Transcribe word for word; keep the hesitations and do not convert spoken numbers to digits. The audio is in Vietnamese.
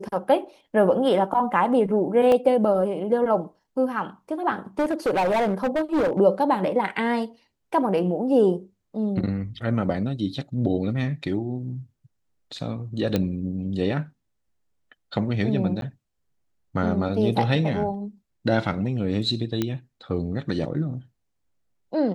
thật ấy, rồi vẫn nghĩ là con cái bị rủ rê chơi bời lêu lổng hư hỏng, chứ các bạn chứ thực sự là gia đình không có hiểu được các bạn đấy là ai, các bạn đấy muốn gì. Ừ. Ừ. Ai mà bạn nói gì chắc cũng buồn lắm ha, kiểu sao gia đình vậy á, không có hiểu cho mình Ừ. đó. Ừ. mà mà Thì như tôi phải thấy phải nha, buồn. đa phần mấy người lờ giê bê tê á thường rất là giỏi luôn. Ừ.